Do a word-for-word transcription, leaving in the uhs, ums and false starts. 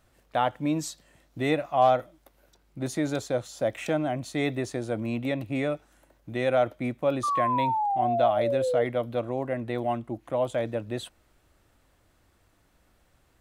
That means there are, this is a section and say this is a median here. There are people standing on the either side of the road and they want to cross either this